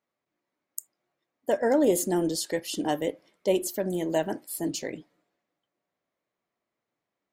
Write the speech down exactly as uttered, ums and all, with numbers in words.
The earliest known description of it dates from the eleventh century.